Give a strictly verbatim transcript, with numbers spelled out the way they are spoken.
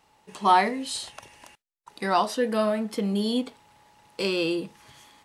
pliers. You're also going to need a